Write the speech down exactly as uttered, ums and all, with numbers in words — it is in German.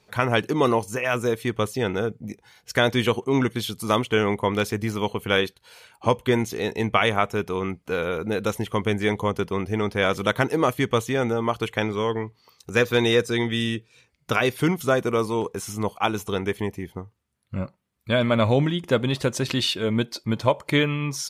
kann halt immer noch sehr, sehr viel passieren. Ne? Es kann natürlich auch unglückliche Zusammenstellungen kommen, dass ihr diese Woche vielleicht Hopkins in, in Bye hattet und äh, ne, das nicht kompensieren konntet und hin und her. Also da kann immer viel passieren, ne? Macht euch keine Sorgen. Selbst wenn ihr jetzt irgendwie drei fünf seid oder so, ist es noch alles drin, definitiv. Ne? Ja. Ja, in meiner Home League, da bin ich tatsächlich äh, mit mit Hopkins,